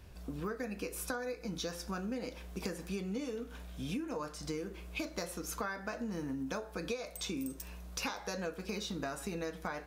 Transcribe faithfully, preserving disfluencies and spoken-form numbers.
We're going to get started in just one minute, because if you're new, you know what to do. Hit that subscribe button and don't forget to tap that notification bell so you're notified